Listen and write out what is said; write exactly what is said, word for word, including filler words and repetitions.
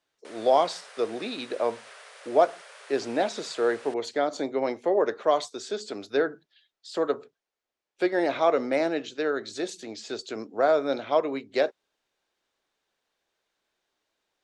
lost the lead of what is necessary for Wisconsin going forward across the systems. They're sort of figuring out how to manage their existing system rather than how do we get